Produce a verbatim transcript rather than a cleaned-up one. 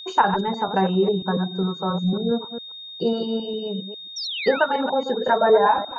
puxado, né? Só para ele, fazer tudo sozinho. E eu também não consigo trabalhar